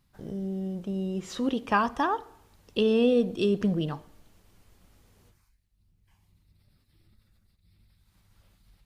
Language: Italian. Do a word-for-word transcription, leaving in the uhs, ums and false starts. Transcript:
Mm, di suricata e, e pinguino.